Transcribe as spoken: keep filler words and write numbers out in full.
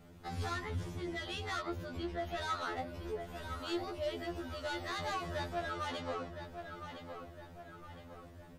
Channel ನಾವು ಸುದ್ದಿ ಪ್ರಸಾರ ಮಾಡುತ್ತೀವಿ. ನೀವು ಹೇಳಿದ ಸುದ್ದಿಗಳನ್ನ ನಾವು ಪ್ರಸಾರ ಮಾಡಿಕೊಳ್ಳುತ್ತೇವೆ.